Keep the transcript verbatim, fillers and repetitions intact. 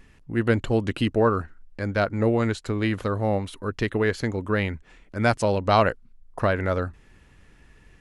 We've been told to keep order, and that no one is to leave their homes or take away a single grain, and that's all about it," cried another.